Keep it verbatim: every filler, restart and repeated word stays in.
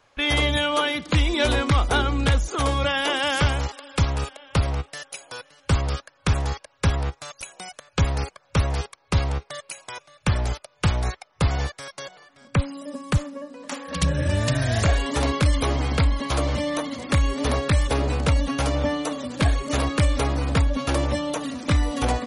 ويتي المهم نسورة